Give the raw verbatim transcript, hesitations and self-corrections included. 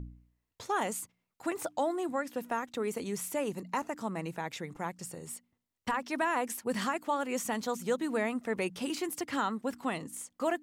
Plus, Quince only works with factories that use safe and ethical manufacturing practices. Pack your bags with high-quality essentials you'll be wearing for vacations to come with Quince. Go to